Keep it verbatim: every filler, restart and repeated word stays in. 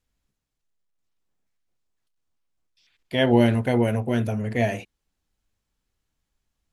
Qué bueno, qué bueno, cuéntame, ¿qué hay?